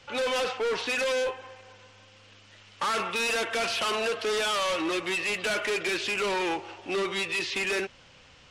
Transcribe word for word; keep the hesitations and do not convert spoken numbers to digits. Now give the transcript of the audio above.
নামাজ পড়ছিল আর দুই রাকাত সামনে তোয়া নবীজি ডাকে গেছিল। নবীজি ছিলেন